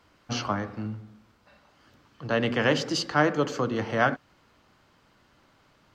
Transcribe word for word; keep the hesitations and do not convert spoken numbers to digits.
schreiten. Und deine Gerechtigkeit wird vor dir her